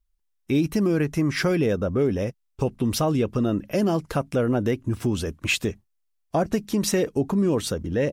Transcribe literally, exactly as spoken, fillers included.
Eğitim öğretim şöyle ya da böyle toplumsal yapının en alt katlarına dek nüfuz etmişti. Artık kimse okumuyorsa bile